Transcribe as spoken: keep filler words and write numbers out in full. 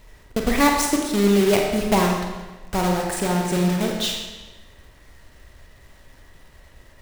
But perhaps the key may yet be found, thought Alexey Alexandrovitch.